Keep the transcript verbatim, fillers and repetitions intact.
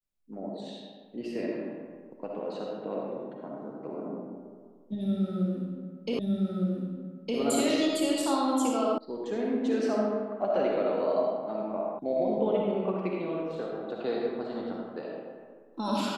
もうし異性とかとはシャットアウトって感じだったかな。うん。え、うん。え、でもなんかち、中に中さんは違う？そう、中に中さんあたりからは、なんか、もう本当に本格的に俺たちはぶっちゃけ始めちゃって、あ